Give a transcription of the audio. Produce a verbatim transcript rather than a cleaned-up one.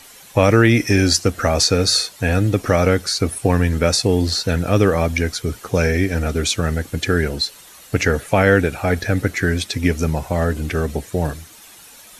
Pottery is the process and the products of forming vessels and other objects with clay and other ceramic materials, which are fired at high temperatures to give them a hard and durable form.